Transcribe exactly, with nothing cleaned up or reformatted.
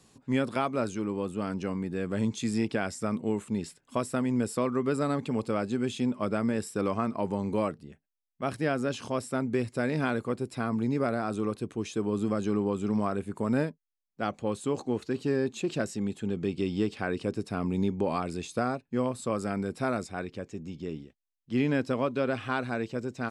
میاد قبل از جلو بازو انجام میده و این چیزیه که اصلا عرف نیست. خواستم این مثال رو بزنم که متوجه بشین آدم اصطلاحاً آوانگاردیه. وقتی ازش خواستن بهترین حرکات تمرینی برای عضلات پشت بازو و جلو بازو رو معرفی کنه، در پاسخ گفته که چه کسی میتونه بگه یک حرکت تمرینی با ارزش‌تر یا سازنده تر از حرکت دیگه‌ایه. گرین اعتقاد داره هر حرکت تمرینی